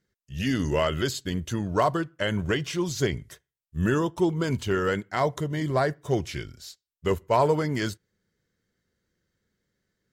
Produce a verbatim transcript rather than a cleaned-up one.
You are listening to Robert and Rachel Zink, Miracle Mentor and Alchemy Life Coaches. The following is